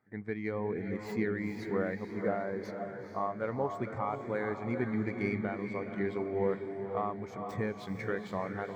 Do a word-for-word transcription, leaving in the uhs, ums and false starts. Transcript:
video in this series where I help you guys um, that are mostly C O D players and even new to game battles on Gears of War um, with some tips and tricks on how to